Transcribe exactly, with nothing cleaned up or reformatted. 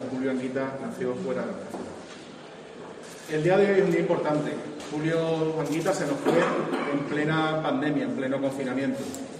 Julio Anguita nació fuera de la ciudad. El día de hoy es un día importante. Julio Anguita se nos fue en plena pandemia, en pleno confinamiento.